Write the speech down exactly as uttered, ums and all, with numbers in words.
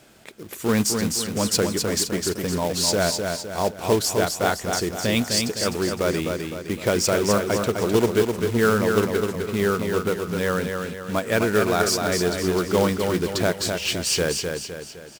For instance, once I get my speaker thing all set, I'll post that back and say thanks to everybody, because I learned, I took a little bit from here and a little bit from here and a little bit from there, and my editor last night, as we were going through the text, she said,